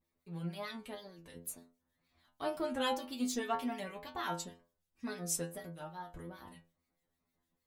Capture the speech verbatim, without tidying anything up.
neanche all'altezza. Ho incontrato chi diceva che non ero capace, ma non si azzardava a provare.